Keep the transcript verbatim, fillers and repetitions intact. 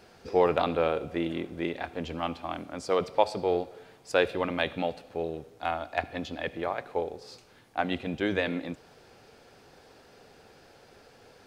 supported under the, the App Engine runtime. And so it's possible, say, if you want to make multiple uh, App Engine A P I calls, um, you can do them in